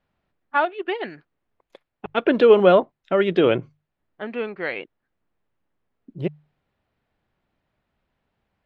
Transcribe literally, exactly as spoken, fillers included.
How have you been? I've been doing well. How are you doing? I'm doing great. Yeah.